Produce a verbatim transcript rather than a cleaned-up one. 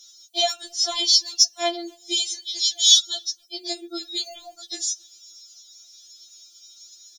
Er bezeichnet einen wesentlichen Schritt in der Überwindung des